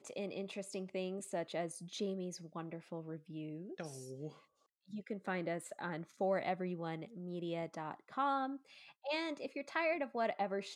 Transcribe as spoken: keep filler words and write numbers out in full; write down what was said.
in interesting things such as Jamie's wonderful reviews. Oh. You can find us on for everyone media dot com. And if you're tired of whatever